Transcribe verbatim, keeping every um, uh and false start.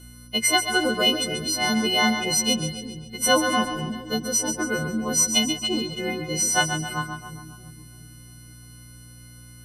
Except for the waiters and the actors in it, it so happened that the supper room was empty during this sudden conflict.